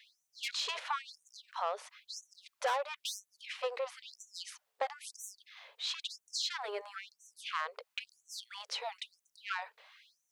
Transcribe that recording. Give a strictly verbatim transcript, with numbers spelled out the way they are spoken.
She finds the pulse, darted her fingers at his face, but instead she just chilling in the old hand and immediately turned to the car.